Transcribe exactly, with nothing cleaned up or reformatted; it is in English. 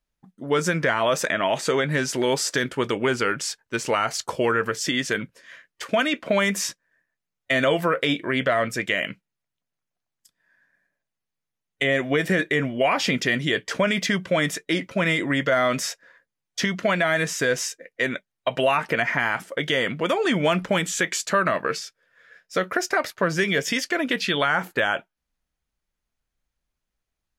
was in Dallas and also in his little stint with the Wizards this last quarter of a season, twenty points and over eight rebounds a game. And with his, in Washington, he had twenty-two points, eight point eight rebounds, two point nine assists, and a block and a half a game with only one point six turnovers. So Kristaps Porzingis, he's going to get you laughed at